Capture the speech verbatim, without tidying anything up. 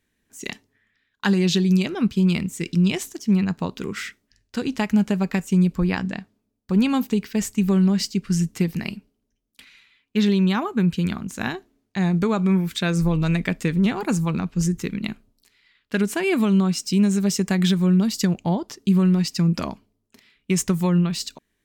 Ale jeżeli nie mam pieniędzy i nie stać mnie na podróż, to i tak na te wakacje nie pojadę, bo nie mam w tej kwestii wolności pozytywnej. Jeżeli miałabym pieniądze, byłabym wówczas wolna negatywnie oraz wolna pozytywnie. Te rodzaje wolności nazywa się także wolnością od i wolnością do. Jest to wolność